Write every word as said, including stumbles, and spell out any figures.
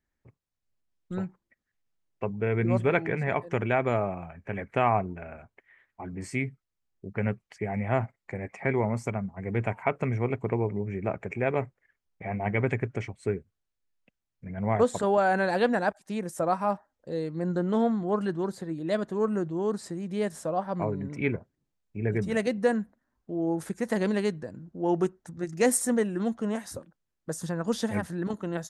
صح. مم. طب في بالنسبة لك برضه انهي مسائل. اكتر لعبة انت لعبتها على على البي سي، وكانت يعني ها كانت حلوة مثلا عجبتك، حتى مش بقول لك الربع بلوجي، لا كانت لعبة يعني عجبتك انت شخصيا من انواع بص، الحرب. هو انا اللي عجبني العاب كتير الصراحه، إيه، من ضمنهم وورلد وور ثلاثة. لعبه وورلد وور ثلاثة ديت الصراحه اه دي من تقيلة، تقيلة تقيله جدا. جدا، وفكرتها جميله جدا، وبتجسم اللي ممكن يحصل، بس مش هنخش احنا في اللي ممكن